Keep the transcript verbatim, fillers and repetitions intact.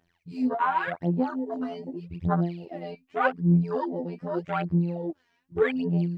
You are a young woman, you're becoming a drug mule, what we call a drug mule, bringing in